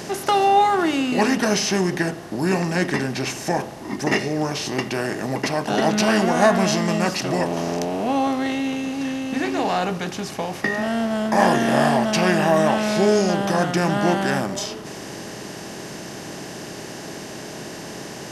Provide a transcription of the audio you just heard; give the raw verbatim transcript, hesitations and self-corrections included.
A story. What do you guys say we get real naked and just fuck for the whole rest of the day, and we'll talk. I'll tell you what happens in the next book. You think a lot of bitches fall for that? Oh yeah, I'll tell you how that whole goddamn book ends.